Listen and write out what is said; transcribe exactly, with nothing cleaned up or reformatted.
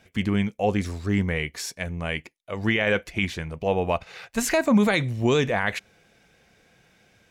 be doing all these remakes and like a readaptation, the blah blah blah. This is kind of a movie I would actually